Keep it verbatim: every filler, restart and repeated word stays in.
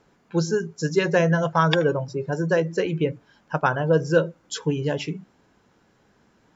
不是直接在那个发热的东西，它是在这一边，它把那个热吹下去。